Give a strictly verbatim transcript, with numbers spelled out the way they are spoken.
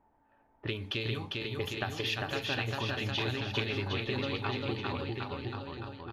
Trinkejo estas ŝatata renkontiĝejo de hoteloj aŭ hoteloj.